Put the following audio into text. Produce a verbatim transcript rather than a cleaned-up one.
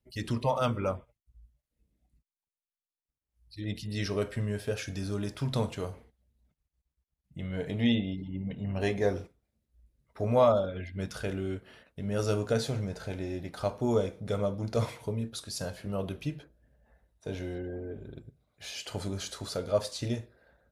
qui est tout le temps humble là. C'est lui qui dit j'aurais pu mieux faire, je suis désolé tout le temps, tu vois. Il me, et lui, il, il me il me régale. Pour moi, euh, je mettrais le, les meilleures avocations, je mettrais les, les crapauds avec Gamma Bulta en premier parce que c'est un fumeur de pipe. Ça, je, je trouve, je trouve ça grave stylé.